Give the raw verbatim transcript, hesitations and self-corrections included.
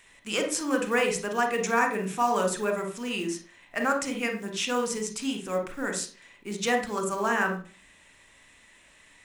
the insolent race that like a dragon follows whoever flees, and unto him that shows his teeth or purse is gentle as a lamb.